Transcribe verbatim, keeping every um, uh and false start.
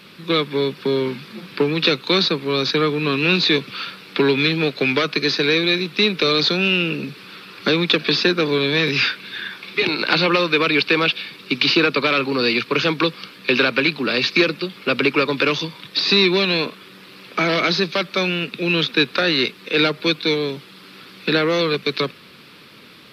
Por, por, por muchas cosas, por hacer algunos anuncios, por los mismos combates que celebra es distinto. Ahora son, hay muchas pesetas por el medio. Bien, has hablado de varios temas y quisiera tocar alguno de ellos. Por ejemplo, el de la película. ¿Es cierto? ¿La película con Perojo? Sí, bueno, hace falta un, unos detalles. Él ha puesto, él ha hablado respecto a